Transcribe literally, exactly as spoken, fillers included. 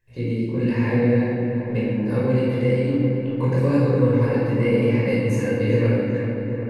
ابتدي كل حاجة من أول ابتدائي. كنت في وقت كنت مرحلة ابتدائي حاليا ثانوي، إيه رأيك؟